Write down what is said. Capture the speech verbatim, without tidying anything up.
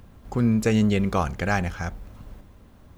คุณใจเย็นๆก่อนก็ได้นะครับ